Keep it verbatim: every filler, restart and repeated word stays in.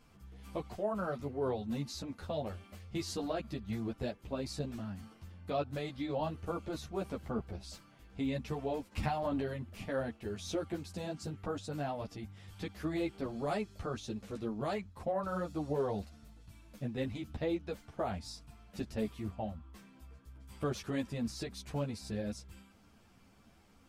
A corner of the world needs some color. He selected you with that place in mind. God made you on purpose with a purpose. He interwove calendar and character, circumstance and personality to create the right person for the right corner of the world. And then He paid the price to take you home. First Corinthians six twenty says,